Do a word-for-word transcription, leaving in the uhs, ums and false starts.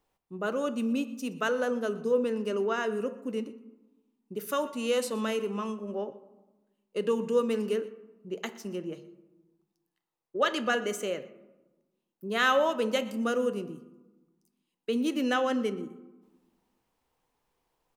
mbarodi micci ballal ngal domel ngel waawi rokkude nde ndi fawti yeeso mayri mangu ngo e dow domel ngel ndi acci ngel yahi waɗi balɗe seeɗa ñaawooɓe njaggi mbarodi ndi ɓe njiɗi nawande ndi